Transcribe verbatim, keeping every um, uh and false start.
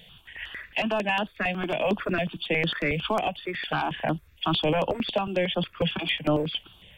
En daarnaast zijn we er ook vanuit het C S G voor advies vragen van zowel omstanders als professionals